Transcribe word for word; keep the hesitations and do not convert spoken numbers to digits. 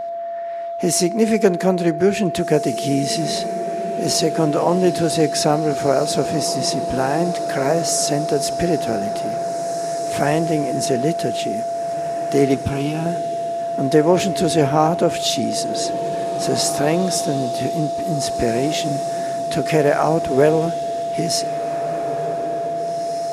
His significant contribution to catechesis is second only to the example for us of his disciplined, Christ-centered spirituality, finding in the liturgy, daily prayer, and devotion to the heart of Jesus the strength and inspiration to carry out well his